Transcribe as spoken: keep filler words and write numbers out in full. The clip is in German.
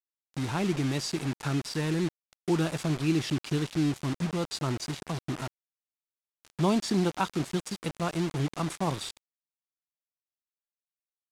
die Heilige Messe in Tanzsälen oder evangelischen Kirchen von über zwanzig Orten ab. neunzehnhundertachtundvierzig etwa in Grub am Forst.